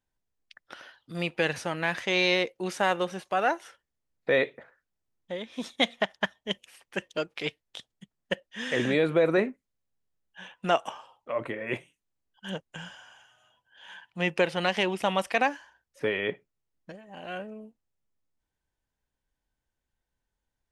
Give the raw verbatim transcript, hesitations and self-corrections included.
Mi personaje usa dos espadas. Sí. ¿Eh? Este, ok. ¿El mío es verde? No. Ok. Mi personaje usa máscara. Sí. Ah,